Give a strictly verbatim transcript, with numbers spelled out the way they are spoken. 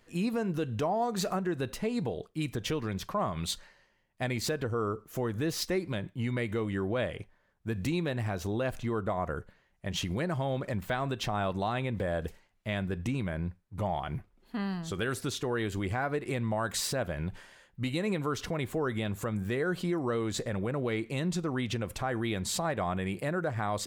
Even the dogs under the table eat the children's crumbs. And he said to her, for this statement, you may go your way. The demon has left your daughter. And she went home and found the child lying in bed and the demon gone. Hmm. So there's the story as we have it in Mark seven. Beginning in verse twenty-four again, from there he arose and went away into the region of Tyre and Sidon, and he entered a house